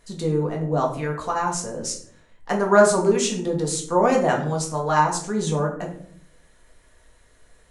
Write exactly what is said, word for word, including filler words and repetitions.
to do in wealthier classes, and the resolution to destroy them was the last resort